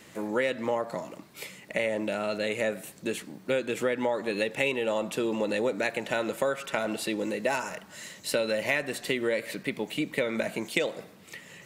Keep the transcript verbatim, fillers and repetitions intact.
a red mark on them. And uh, they have this uh, this red mark that they painted onto them when they went back in time the first time to see when they died. So they had this T-Rex that people keep coming back and killing.